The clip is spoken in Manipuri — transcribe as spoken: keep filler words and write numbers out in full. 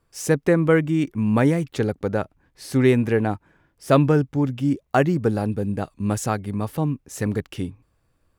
ꯁꯦꯞꯇꯦꯝꯕꯔꯒꯤ ꯃꯌꯥꯏ ꯆꯜꯂꯛꯄꯗ ꯁꯨꯔꯦꯟꯗ꯭ꯔꯅ ꯁꯝꯕꯜꯄꯨꯔꯒꯤ ꯑꯔꯤꯕ ꯂꯥꯟꯕꯟꯗ ꯃꯁꯥꯒꯤ ꯃꯐꯝ ꯁꯦꯝꯒꯠꯈꯤ꯫